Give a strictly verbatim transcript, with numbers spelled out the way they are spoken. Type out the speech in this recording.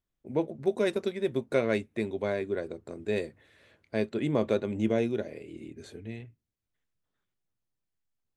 僕、僕がいた時で物価がいってんごばいぐらいだったんで、えっと、今はだいたいにばいぐらいですよね。